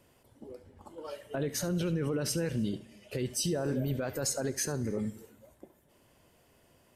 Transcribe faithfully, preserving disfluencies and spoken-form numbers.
Aleksandro ne volas lerni, kaj tial mi batas Aleksandron.